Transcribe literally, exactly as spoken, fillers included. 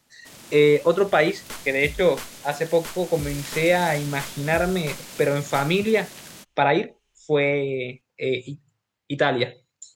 Eh, otro país que de hecho hace poco comencé a imaginarme, pero en familia, para ir, fue eh, Italia.